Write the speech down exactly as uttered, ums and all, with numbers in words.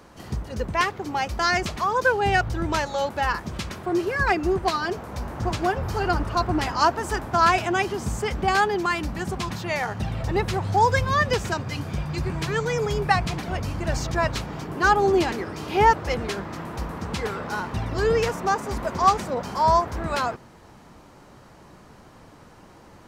through the back of my thighs, all the way up through my low back. From here, I move on, put one foot on top of my opposite thigh, and I just sit down in my invisible chair. And if you're holding on to something, you can really lean back into it. You get a stretch not only on your hip and your, your uh, gluteus muscles, but also all throughout.